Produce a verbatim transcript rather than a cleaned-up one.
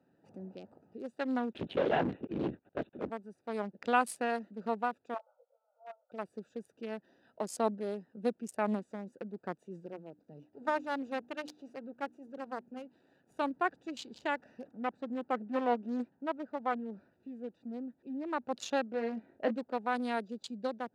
w tym wieku. Jestem nauczycielem i też prowadzę swoją klasę wychowawczą. Klasy wszystkie osoby wypisane są z edukacji zdrowotnej. Uważam, że treści z edukacji zdrowotnej są tak czy siak na przedmiotach biologii, na wychowaniu fizycznym i nie ma potrzeby edukowania dzieci dodatkowo.